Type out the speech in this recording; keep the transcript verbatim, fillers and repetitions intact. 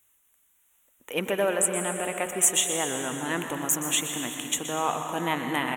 Én például az ilyen embereket biztos, hogy jelölöm. Ha nem tudom azonosítani, hogy kicsoda, akkor nem, ne